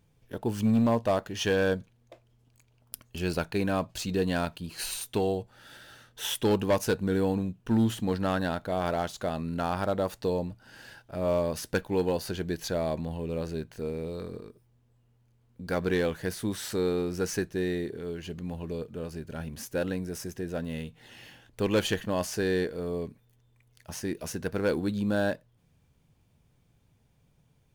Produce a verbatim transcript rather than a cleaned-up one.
jako vnímal tak, že, že za Kanea přijde nějakých sto, sto dvacet milionů plus možná nějaká hráčská náhrada v tom. Uh, spekulovalo se, že by třeba mohl dorazit uh, Gabriel Jesus ze City, uh, že by mohl do, dorazit Raheem Sterling ze City za něj. Tohle všechno asi, uh, asi, asi teprve uvidíme.